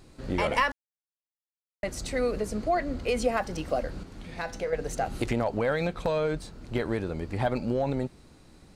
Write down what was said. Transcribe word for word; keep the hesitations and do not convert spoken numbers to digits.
You got and it. It's true, that's important, is you have to declutter. You have to get rid of the stuff. If you're not wearing the clothes, get rid of them. If you haven't worn them in